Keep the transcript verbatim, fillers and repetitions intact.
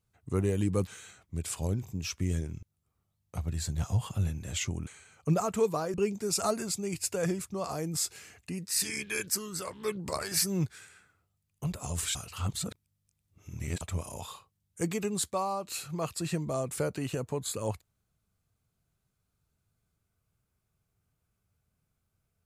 würde er lieber mit Freunden spielen. Aber die sind ja auch alle in der Schule. Und Arthur weiß, bringt es alles nichts, da hilft nur eins, die Zähne zusammenbeißen und aufschalten. Nee, Arthur auch. Er geht ins Bad, macht sich im Bad fertig, er putzt auch